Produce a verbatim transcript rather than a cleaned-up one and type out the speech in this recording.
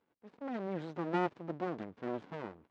This man uses the loft of the building for his home.